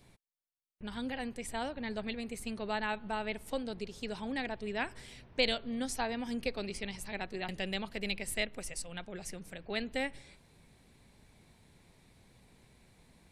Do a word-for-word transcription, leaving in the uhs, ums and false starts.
Nos han garantizado que en el dos mil veinticinco van a, va a haber fondos dirigidos a una gratuidad, pero no sabemos en qué condiciones esa gratuidad. Entendemos que tiene que ser, pues eso, una población frecuente.